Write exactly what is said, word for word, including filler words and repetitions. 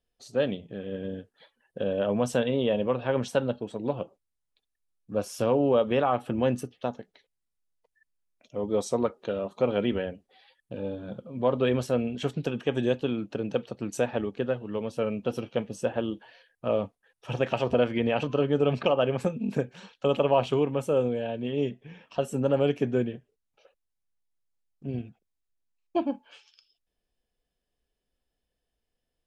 تاني آه، آه، او مثلا ايه يعني برضه حاجه مش سهل انك توصل لها، بس هو بيلعب في المايند سيت بتاعتك. هو بيوصل لك آه، افكار غريبه يعني. آه، برضه ايه مثلا شفت انت قبل كده فيديوهات الترندات بتاعت الساحل وكده، واللي هو مثلا تصرف كام في الساحل؟ اه فرتك عشرة آلاف جنيه. عشرة آلاف جنيه دول ممكن اقعد عليه مثلا ثلاث اربع شهور مثلا، يعني ايه، حاسس ان انا ملك الدنيا. مم.